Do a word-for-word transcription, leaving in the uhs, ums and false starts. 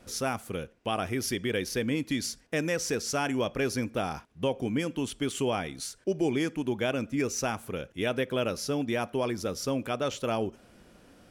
safra. Para receber as sementes, é necessário apresentar documentos pessoais, o boleto do Garantia Safra e a declaração de atualização cadastral